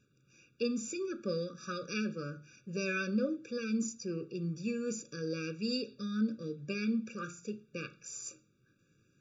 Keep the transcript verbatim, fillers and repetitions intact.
In Singapore, however, there are no plans to induce a levy on or ban plastic bags.